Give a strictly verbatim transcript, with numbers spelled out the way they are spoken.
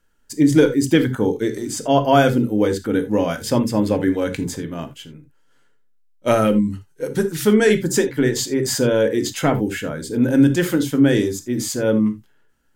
It's look, it's difficult. It, it's I, I haven't always got it right. Sometimes I've been working too much, and um, but for me particularly, it's it's uh, it's travel shows, and and the difference for me is it's um,